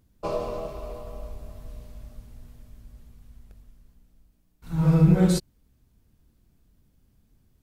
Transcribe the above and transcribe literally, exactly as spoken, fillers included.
Have mercy.